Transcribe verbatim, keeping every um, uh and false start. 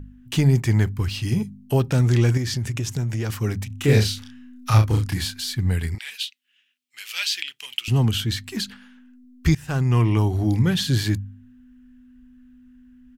εκείνη την εποχή, όταν δηλαδή οι συνθήκες ήταν διαφορετικές από τις σημερινές. Με βάση λοιπόν τους νόμους φυσικής πιθανολογούμε, συζητούμε